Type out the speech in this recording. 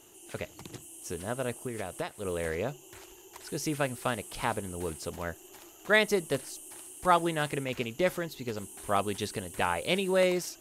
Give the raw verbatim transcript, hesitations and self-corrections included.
Okay, so now that I cleared out that little area, let's go see if I can find a cabin in the woods somewhere. Granted, that's probably not going to make any difference because I'm probably just going to die anyways.